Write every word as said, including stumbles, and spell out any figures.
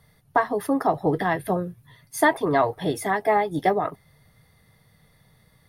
八號風球好大風，沙田牛皮沙街而家橫